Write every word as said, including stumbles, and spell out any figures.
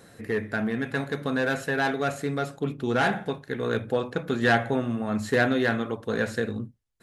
que también me tengo que poner a hacer algo así más cultural, porque lo deporte, pues ya como anciano ya no lo podía hacer uno.